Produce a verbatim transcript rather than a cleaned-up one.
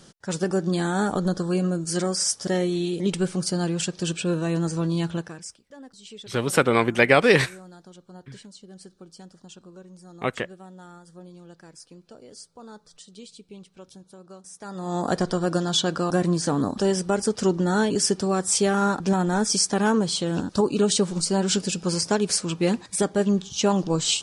Każdego dnia odnotowujemy wzrost tej liczby funkcjonariuszy, którzy przebywają na zwolnieniach lekarskich. Je vous ça donne envie de la garder. Na to, że ponad tysiąc siedemset policjantów naszego garnizonu okay. przebywa na zwolnieniu lekarskim. To jest ponad trzydzieści pięć procent całego stanu etatowego naszego garnizonu. To jest bardzo trudna sytuacja dla nas i staramy się tą ilością funkcjonariuszy, którzy pozostali w służbie, zapewnić ciągłość